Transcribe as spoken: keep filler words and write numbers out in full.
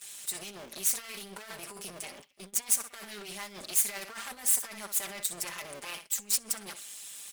중인 이스라엘인과 미국인 등 인질 석방을 위한 이스라엘과 하마스 간 협상을 중재하는 데 중심적 역